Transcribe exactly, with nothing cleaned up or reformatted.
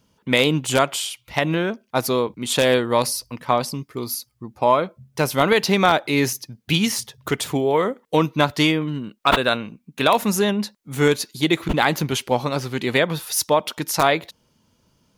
Main Judge Panel, also Michelle, Ross und Carson plus RuPaul. Das Runway-Thema ist Beast Couture und nachdem alle dann gelaufen sind, wird jede Queen einzeln besprochen, also wird ihr Werbespot gezeigt.